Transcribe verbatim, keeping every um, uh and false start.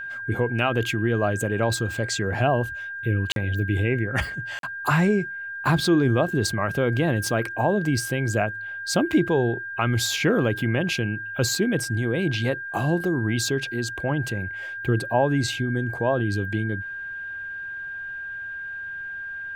We hope now that you realize that it also affects your health, it'll change the behavior. I absolutely love this, Martha. Again, it's like all of these things that some people, I'm sure, like you mentioned, assume it's New Age, yet all the research is pointing towards all these human qualities of being a